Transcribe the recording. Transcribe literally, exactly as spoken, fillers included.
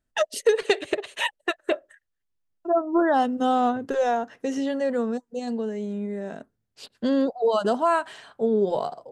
那不然呢？对啊，尤其是那种没有练过的音乐。嗯，我的话，我